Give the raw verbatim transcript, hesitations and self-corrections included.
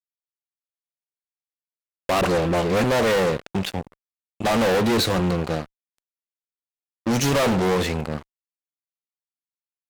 맞아요. 막 옛날에 엄청 나는 어디에서 왔는가, 우주란 무엇인가,